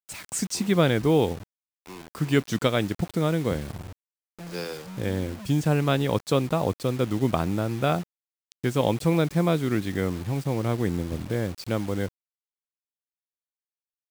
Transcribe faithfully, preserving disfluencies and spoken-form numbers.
싹 스치기만 해도 그 기업 주가가 이제 폭등하는 거예요. 네. 예, 빈살만이 어쩐다 어쩐다 누구 만난다. 그래서 엄청난 테마주를 지금 형성을 하고 있는 건데 지난번에